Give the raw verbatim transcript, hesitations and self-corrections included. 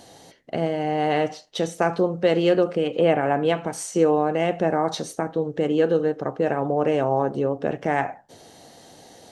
Eh, c- c'è stato un periodo che era la mia passione, però c'è stato un periodo dove proprio era amore e odio, perché